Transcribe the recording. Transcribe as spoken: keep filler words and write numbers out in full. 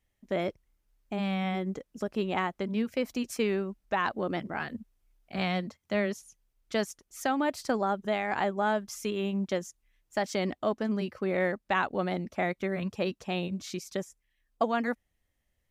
bit and looking at the New fifty-two Batwoman run. And there's just so much to love there. I loved seeing just such an openly queer Batwoman character in Kate Kane. She's just a wonderful